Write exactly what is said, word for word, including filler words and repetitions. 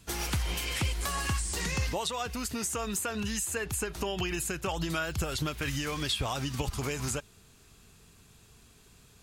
Bonjour à tous, nous sommes samedi sept septembre, il est sept heures du mat. Je m'appelle Guillaume et je suis ravi de vous retrouver. Vous